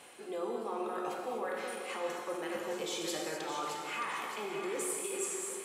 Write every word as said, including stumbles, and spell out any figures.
no longer afford health or medical issues that their dogs had. And this is